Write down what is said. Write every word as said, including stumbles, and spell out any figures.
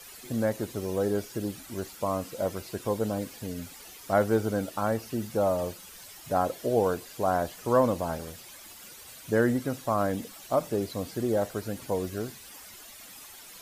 connected to the latest city response efforts to COVID nineteen by visiting icgov.org slash coronavirus. There you can find updates on city efforts and closures,